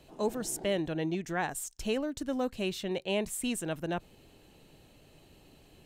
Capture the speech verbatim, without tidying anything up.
Overspend on a new dress tailored to the location and season of the